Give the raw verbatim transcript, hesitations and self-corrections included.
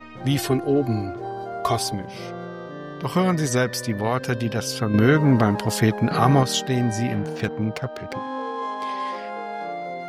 wie von oben, kosmisch. Doch hören Sie selbst die Worte, die das vermögen. Beim Propheten Amos stehen sie im vierten Kapitel.